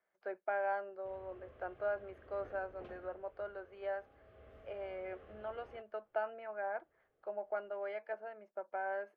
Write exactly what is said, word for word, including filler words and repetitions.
estoy pagando, donde están todas mis cosas, donde duermo todos los días, eh, no lo siento tan mi hogar como cuando voy a casa de mis papás